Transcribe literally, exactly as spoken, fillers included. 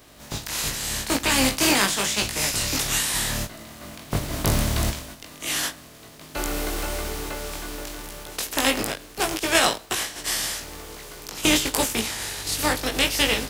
Toen kleine Tina zo ziek werd. Ja. Het spijt me. Dankjewel. Hier is je koffie. Zwart met niks erin.